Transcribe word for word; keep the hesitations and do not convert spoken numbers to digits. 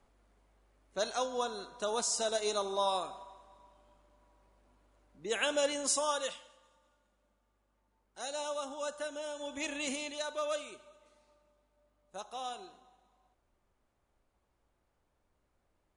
فالأول توسل إلى الله بعمل صالح ألا وهو تمام بره لأبويه، فقال: